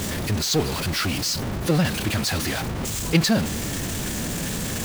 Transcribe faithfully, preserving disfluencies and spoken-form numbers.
in the soil and trees. The land becomes healthier. In turn,